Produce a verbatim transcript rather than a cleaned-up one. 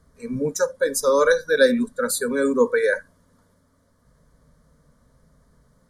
y muchos pensadores de la Ilustración europea.